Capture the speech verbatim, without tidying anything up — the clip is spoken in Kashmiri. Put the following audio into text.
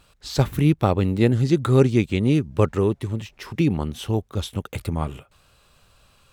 سفری پابندین ہنٛز غیر یقینی بڈرٲو تہنٛد چھُٹی منسوخ گژھنُک احتمال۔